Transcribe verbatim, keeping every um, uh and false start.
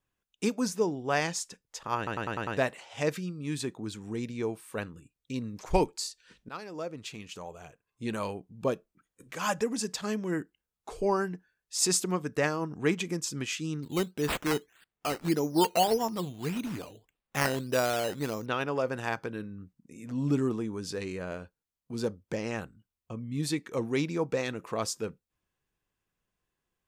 It was the last time that heavy music was radio friendly. In quotes. nine eleven changed all that, you know, but God, there was a time where Korn, System of a Down, Rage Against the Machine, Limp Bizkit, uh, you know, were all on the radio. And, uh, you know, nine eleven happened and it literally was a, uh, was a ban, a music, a radio ban across the